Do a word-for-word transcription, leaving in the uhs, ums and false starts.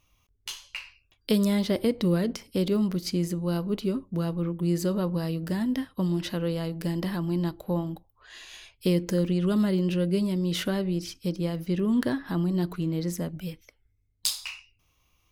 Enyanja Edward eri omu bukiizi bwa buryo bwa burigwa-izooba bwa Uganda omu nsharo ya Uganda hamwe na Congo. Eyetoreirwe amarindiro g'enyamaishwa abiri erya Virunga hamwe na Queen Elizabeth.